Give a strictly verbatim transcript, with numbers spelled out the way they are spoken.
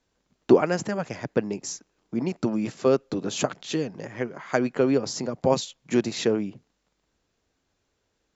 To understand what can happen next, we need to refer to the structure and hierarchy of Singapore's judiciary.